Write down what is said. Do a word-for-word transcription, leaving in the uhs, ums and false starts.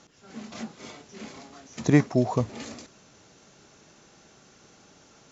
трепуха